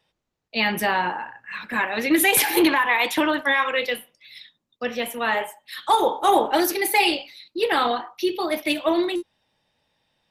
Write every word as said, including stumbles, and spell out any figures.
And, uh, oh God, I was going to say something about her. I totally forgot what it just, what it just was. Oh, oh, I was going to say, you know, people, if they only